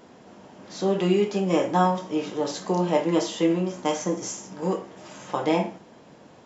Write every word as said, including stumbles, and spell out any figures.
so do you think that now if the school having a swimming lesson is good for them